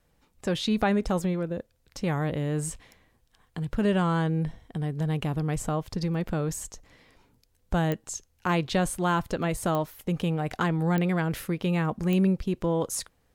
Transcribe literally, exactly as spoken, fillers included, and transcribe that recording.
So she finally tells me where the tiara is, and I put it on, and I, then I gather myself to do my post. But I just laughed at myself thinking like I'm running around freaking out, blaming people,